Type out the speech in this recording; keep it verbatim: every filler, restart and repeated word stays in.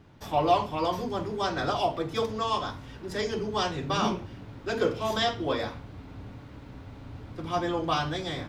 ขอร้องขอร้องทุกวันทุกวันอ่ะแล้วออกไปเที่ยวข้างนอกอ่ะมันใช้เงินทุกวันเห็นเปล่าแล้วเกิดพ่อแม่ป่วยอ่ะจะพาไปโรงพยาบาลได้ไงอ่ะ